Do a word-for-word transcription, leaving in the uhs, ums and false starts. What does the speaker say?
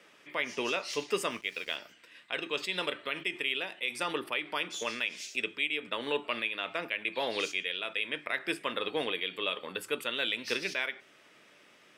Point டூவில் fifth some கேட்டிருக்காங்க. அடுத்து கொஸ்டின் நம்பர் டுவெண்ட்டி த்ரீல example five point one nine. இது பிடிஎஃப் டவுன்லோட் பண்ணிங்கன்னா தான் கண்டிப்பாக உங்களுக்கு இது எல்லாத்தையுமே ப்ராக்டிஸ் பண்ணுறதுக்கும் உங்களுக்கு ஹெல்ப்ஃபுல்லாக இருக்கும். டிஸ்கிரிப்ஷனில் லிங்க் இருக்குது. டேரக்ட்